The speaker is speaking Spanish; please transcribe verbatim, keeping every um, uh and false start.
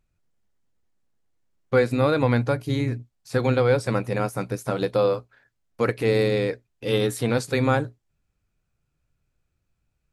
Pues no, de momento aquí, según lo veo, se mantiene bastante estable todo, porque eh, si no estoy mal,